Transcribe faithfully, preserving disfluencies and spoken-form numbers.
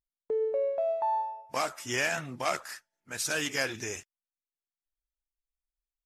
Bak yeğen bak, mesaj geldi.